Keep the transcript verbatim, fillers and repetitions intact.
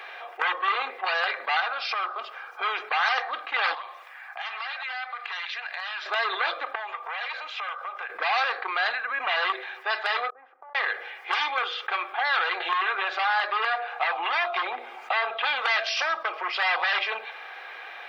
were being plagued by the serpents, whose bite would kill them, and made the application as they looked upon the brazen serpent that God had commanded to be made, that they would be spared. He was comparing here this idea of looking unto that serpent for salvation,